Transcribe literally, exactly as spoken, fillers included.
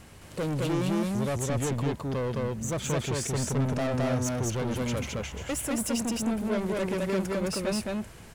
Ten dzień z racji wieku to zawsze jakieś sentymentalne spojrzenie w przeszłość. Jesteś gdzieś na głębi, takie wyjątkowe święto.